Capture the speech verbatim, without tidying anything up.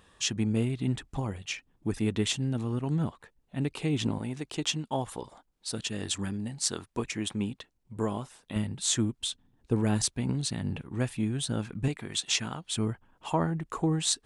should be made into porridge with the addition of a little milk and occasionally the kitchen offal, such as remnants of butcher's meat, broth, and soups, the raspings and refuse of bakers' shops, or hard, coarse